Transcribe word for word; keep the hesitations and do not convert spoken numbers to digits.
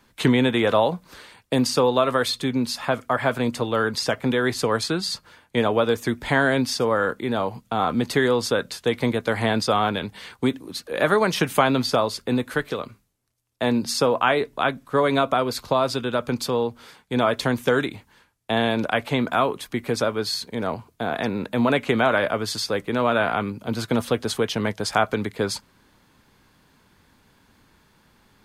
community at all. And so a lot of our students have are having to learn secondary sources, you know, whether through parents or, you know, uh, materials that they can get their hands on. And we everyone should find themselves in the curriculum. And so I, I growing up, I was closeted up until, you know, I turned thirty. And I came out because I was, you know, uh, and, and when I came out, I, I was just like, you know what, I, I'm I'm just going to flick the switch and make this happen because